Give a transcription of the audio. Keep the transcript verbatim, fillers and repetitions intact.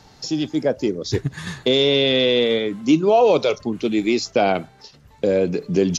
significativo, sì. E di nuovo dal punto di vista eh, del